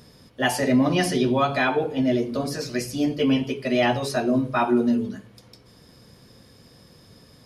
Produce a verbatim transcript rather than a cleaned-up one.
La ceremonia se llevó a cabo en el entonces recientemente creado Salón Pablo Neruda.